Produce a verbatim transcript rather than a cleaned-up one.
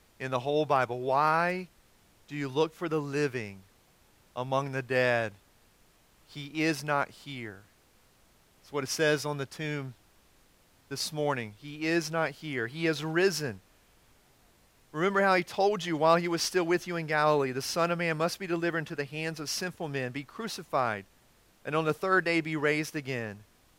in the whole Bible. Why do you look for the living among the dead? He is not here. That's what it says on the tomb this morning. He is not here. He has risen. Remember how he told you while he was still with you in Galilee, the Son of Man must be delivered into the hands of sinful men, be crucified, and on the third day be raised again.